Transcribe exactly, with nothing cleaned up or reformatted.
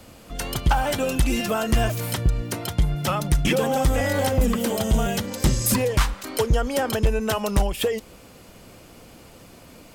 I don't give an F. Um, you don't know anything for mine. Yeah, on Yami, I'm in an ammo shade.